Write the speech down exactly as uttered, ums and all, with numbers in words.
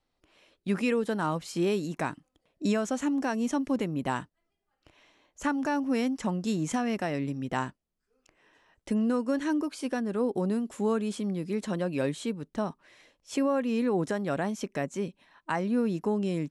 육 일 오전 아홉 시에 이 강, 이어서 삼 강이 선포됩니다. 삼 강 후엔 정기 이사회가 열립니다. 등록은 한국 시간으로 오는 구월 이십육일 저녁 열 시부터 시월 이일 오전 열한 시까지 알유 이천이십일